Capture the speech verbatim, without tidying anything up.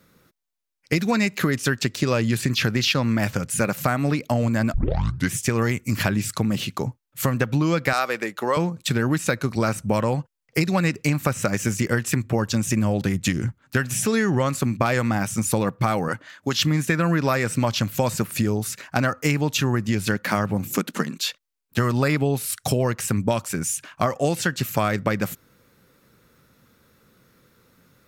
eight one eight creates their tequila using traditional methods that a family owned an distillery in Jalisco, Mexico. From the blue agave they grow to the recycled glass bottle, eight one eight emphasizes the earth's importance in all they do. Their distillery runs on biomass and solar power, which means they don't rely as much on fossil fuels and are able to reduce their carbon footprint. Their labels, corks, and boxes are all certified by the